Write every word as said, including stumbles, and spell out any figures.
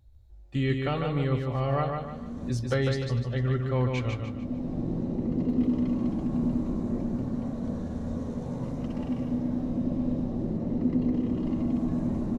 The economy of Ara is based on agriculture.